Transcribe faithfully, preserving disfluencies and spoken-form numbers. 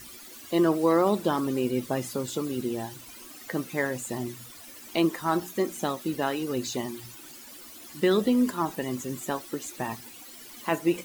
In a world dominated by social media, comparison, and constant self-evaluation, building confidence and self-respect has become